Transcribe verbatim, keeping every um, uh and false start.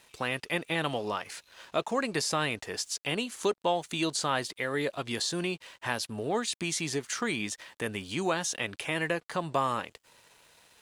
plant, and animal life. According to scientists, any football field-sized area of Yasuni has more species of trees than the U S and Canada combined.